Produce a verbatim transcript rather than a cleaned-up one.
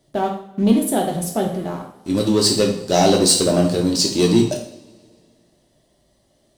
තා මිනිස් අදහස් පළ කළා. විමදුව සිට ගාල්ල දිස්ත්‍රික්ක ගමන් කරමින් සිටියේදී